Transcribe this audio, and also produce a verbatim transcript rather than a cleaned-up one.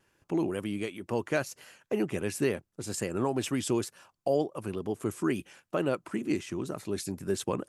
below wherever you get your podcasts, and you'll get us there. As I say, an enormous resource, all available for free. Find out previous shows after listening to this one